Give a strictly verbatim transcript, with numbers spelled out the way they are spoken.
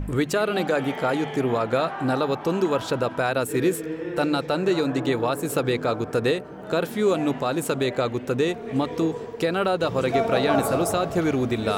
ವಿಚಾರಣೆಗಾಗಿ ಕಾಯುತ್ತಿರುವಾಗ ನಲವತ್ತೊಂದು ವರ್ಷದ ಪ್ಯಾರಾಸಿರಿಸ್ ತನ್ನ ತಂದೆಯೊಂದಿಗೆ ವಾಸಿಸಬೇಕಾಗುತ್ತದೆ, ಕರ್ಫ್ಯೂ ಅನ್ನು ಪಾಲಿಸಬೇಕಾಗುತ್ತದೆ ಮತ್ತು ಕೆನಡಾದ ಹೊರಗೆ ಪ್ರಯಾಣಿಸಲು ಸಾಧ್ಯವಿರುವುದಿಲ್ಲ.